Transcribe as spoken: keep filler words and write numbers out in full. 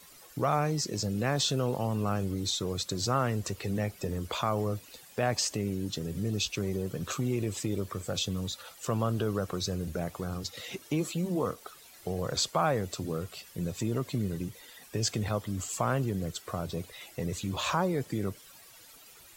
Rise is a national online resource designed to connect and empower backstage and administrative and creative theater professionals from underrepresented backgrounds. If you work or aspire to work in the theater community, this can help you find your next project. And if you hire theater